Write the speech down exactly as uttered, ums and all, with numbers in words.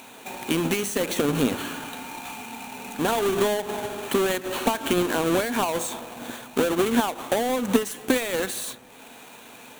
in this section here. Now we go to the packing and warehouse, where we have all the spares